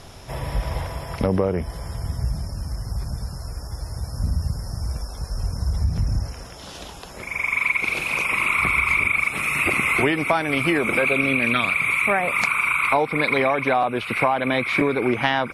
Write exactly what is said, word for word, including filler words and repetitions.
Nobody. We didn't find any here, but that doesn't mean they're not. Right. Ultimately, our job is to try to make sure that we have